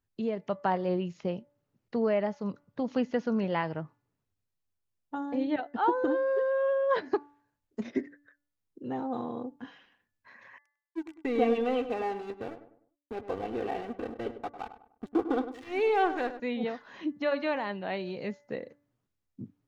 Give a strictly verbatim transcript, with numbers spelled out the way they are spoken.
Y el papá le dice, tú eras un, tú fuiste su milagro. Ay. Y yo, ¡ah! No. Sí. Si a mí me dijeran eso, me pongo a llorar enfrente del papá. Sí, o sea, sí, yo, yo llorando ahí, este,